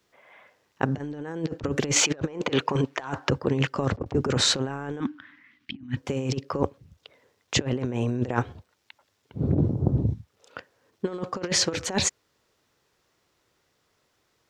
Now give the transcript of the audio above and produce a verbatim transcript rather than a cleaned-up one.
abbandonando progressivamente il contatto con il corpo più grossolano, più materico, cioè le membra. Non occorre sforzarsi